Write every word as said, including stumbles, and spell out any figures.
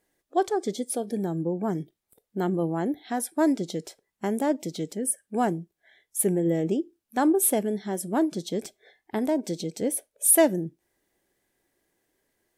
What are digits of the number one? Number one has one digit, and that digit is one. Similarly, number seven has one digit, and that digit is seven.